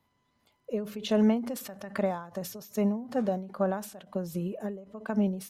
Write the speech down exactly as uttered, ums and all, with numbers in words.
È ufficialmente stata creata e sostenuta da Nicolas Sarkozy, all'epoca ministro